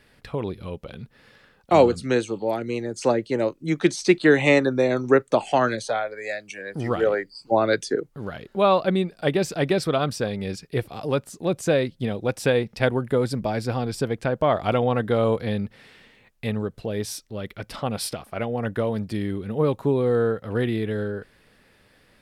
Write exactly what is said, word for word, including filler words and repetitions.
totally open. Oh, um, it's miserable. I mean, it's like, you know, you could stick your hand in there and rip the harness out of the engine if you right. really wanted to. Right. Well, I mean, I guess I guess what I'm saying is if uh, let's let's say, you know, let's say Tedward goes and buys a Honda Civic Type R. I don't want to go and and replace like a ton of stuff. I don't want to go and do an oil cooler, a radiator,